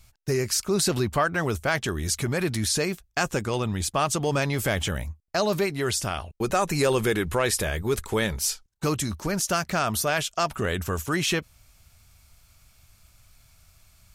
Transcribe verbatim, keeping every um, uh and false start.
They exclusively partner with factories committed to safe, ethical, and responsible manufacturing. Elevate your style without the elevated price tag with Quince. Go to quince dot com slash upgrade for free shipping.